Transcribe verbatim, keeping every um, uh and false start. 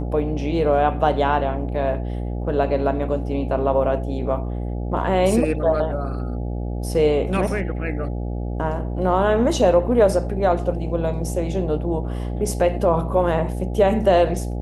un po' in giro e a variare anche quella che è la mia continuità lavorativa. Ma eh, Sì, invece, ma guarda. se, No, ma- prego, prego. eh, no, invece ero curiosa più che altro di quello che mi stavi dicendo tu rispetto a come effettivamente ris-